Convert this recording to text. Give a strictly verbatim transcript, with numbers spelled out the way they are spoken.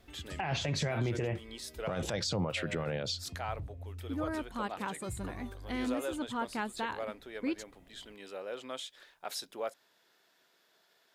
Ash, thanks for having me today. Brian, thanks so much for joining us. You're a podcast listener, and this is a podcast that reach